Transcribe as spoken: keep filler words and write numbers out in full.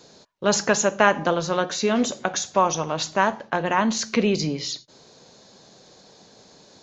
L'escassetat de les eleccions exposa l'Estat a grans crisis.